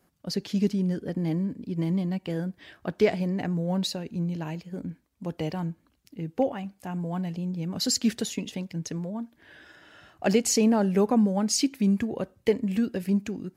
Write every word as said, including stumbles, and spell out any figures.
Og så kigger de ned ad den anden, i den anden ende af gaden. Og derhen er moren så inde i lejligheden, hvor datteren øh, bor. Ikke? Der er moren alene hjemme. Og så skifter synsvinklen til moren. Og lidt senere lukker moren sit vindue, og den lyd af vinduet